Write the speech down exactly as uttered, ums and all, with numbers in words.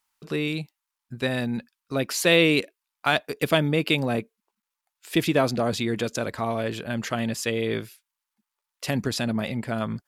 then like say I if I'm making like fifty thousand dollars a year just out of college and I'm trying to save ten percent of my income,